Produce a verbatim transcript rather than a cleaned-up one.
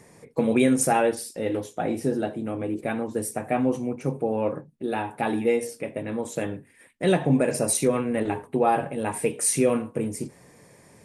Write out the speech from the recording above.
Como bien sabes, eh, los países latinoamericanos destacamos mucho por la calidez que tenemos en, en la conversación, en el actuar, en la afección principal